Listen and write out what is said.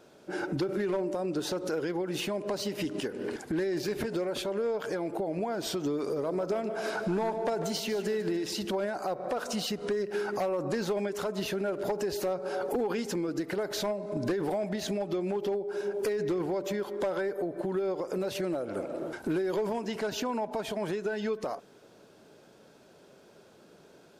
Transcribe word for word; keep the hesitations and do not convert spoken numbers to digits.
Depuis longtemps de cette révolution pacifique. Les effets de la chaleur et encore moins ceux de Ramadan n'ont pas dissuadé les citoyens à participer à la désormais traditionnelle protesta au rythme des klaxons, des vrombissements de motos et de voitures parées aux couleurs nationales. Les revendications n'ont pas changé d'un iota.